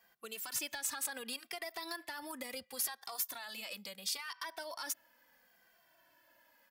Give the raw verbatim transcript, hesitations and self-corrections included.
Universitas Hasanuddin kedatangan tamu dari Pusat Australia Indonesia atau